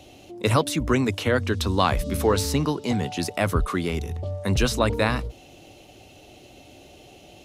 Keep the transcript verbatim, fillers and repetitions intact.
It helps you bring the character to life before a single image is ever created. And just like that,